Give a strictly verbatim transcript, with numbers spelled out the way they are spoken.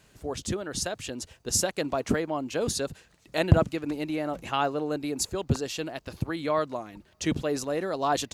Forced two interceptions, the second by Trayvon Joseph, ended up giving the Indiana High Little Indians field position at the three-yard line. Two plays later, Elijah